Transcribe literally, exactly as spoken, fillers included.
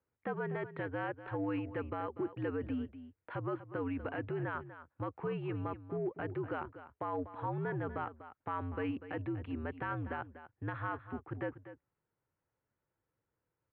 ꯇꯕ ꯅꯠꯇ꯭ꯔꯒ ꯊꯧꯑꯣꯏꯗꯕ ꯎꯠꯂꯕꯗꯤ ꯊꯕꯛ ꯇꯧꯔꯤꯕ ꯑꯗꯨꯅ ꯃꯈꯣꯏꯒꯤ ꯃꯄꯨ ꯑꯗꯨꯒ ꯄꯥꯎ ꯐꯥꯎꯅꯅꯕ ꯄꯥꯝꯕꯩ ꯑꯗꯨꯒꯤ ꯃꯇꯥꯡꯗ ꯅꯍꯥꯛꯄꯨ ꯈꯨꯗꯛ